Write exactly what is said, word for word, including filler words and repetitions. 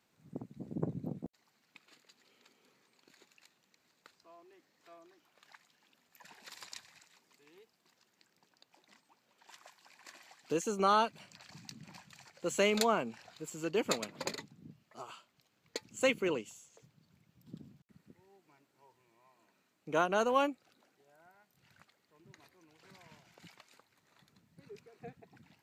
Sonic, Sonic. See? This is not the same one. This is a different one. Ah, safe release. Got another one?